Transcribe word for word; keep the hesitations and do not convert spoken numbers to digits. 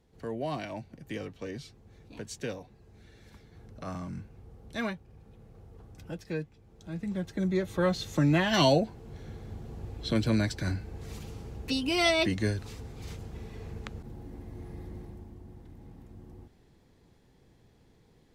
for a while at the other place, but still. Um, anyway, that's good. I think that's going to be it for us for now. So until next time. Be good. Be good.